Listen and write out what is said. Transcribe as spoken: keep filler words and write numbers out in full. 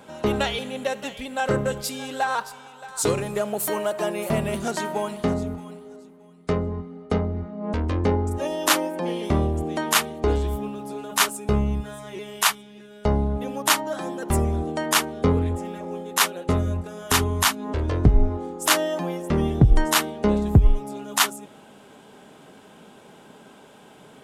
Ina ininda dipina rodo chila. Sorry ndiamo funa kani ene haziboni.